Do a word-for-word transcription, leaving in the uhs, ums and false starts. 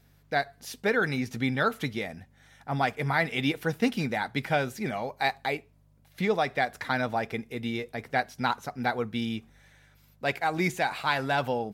that spitter needs to be nerfed again. I'm like, am I an idiot for thinking that? Because, you know, I, I feel like that's kind of like an idiot. Like, that's not something that would be, like, at least at high level,